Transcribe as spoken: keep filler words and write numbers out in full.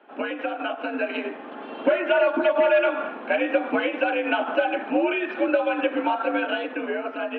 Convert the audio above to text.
పోయినసారి నష్టం జరిగింది. పోయినసారి ఒప్పుకోలేను, కనీసం పోయినసారి నష్టాన్ని పూరించుకుందామని చెప్పి మాత్రమే రైతు వ్యవసాయాన్ని